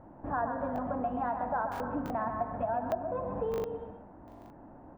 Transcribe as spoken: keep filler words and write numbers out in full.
हाँ, जिन लोगों को नहीं आता तो आप कुछ भी बना सकते हैं। और